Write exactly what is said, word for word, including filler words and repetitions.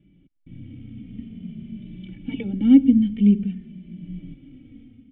Алена Апина клипы.